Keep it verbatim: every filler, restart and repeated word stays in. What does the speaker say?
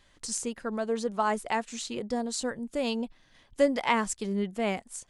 to seek her mother's advice after she had done a certain thing than to ask it in advance.